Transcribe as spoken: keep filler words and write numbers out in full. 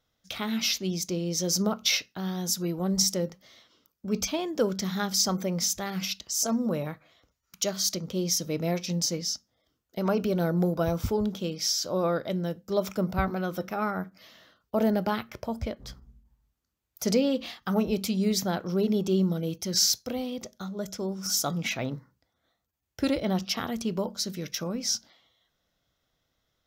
cash these days as much as we once did. We tend, though, to have something stashed somewhere just in case of emergencies. It might be in our mobile phone case, or in the glove compartment of the car, or in a back pocket. Today, I want you to use that rainy day money to spread a little sunshine. Put it in a charity box of your choice.